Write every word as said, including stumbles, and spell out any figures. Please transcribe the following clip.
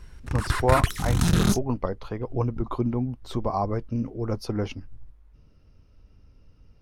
uns vor, einzelne Forenbeiträge ohne Begründung zu bearbeiten oder zu löschen.